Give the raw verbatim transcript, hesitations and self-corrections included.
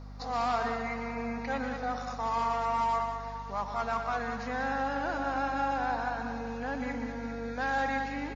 كالفخار وخلق الجان من مارج